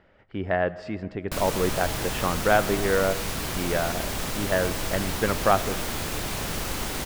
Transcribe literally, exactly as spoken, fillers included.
He had season tickets all the way back to the Shawn Bradley era. He uh, he has, and he's been a process.